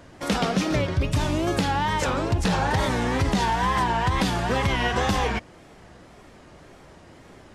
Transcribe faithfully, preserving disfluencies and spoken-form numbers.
Oh, you make me tongue-tied, tongue-tied, tongue-tied, whenever you